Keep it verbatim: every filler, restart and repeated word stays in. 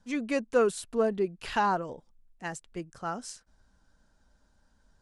Where'd you get those splendid cattle? Asked Big Klaus.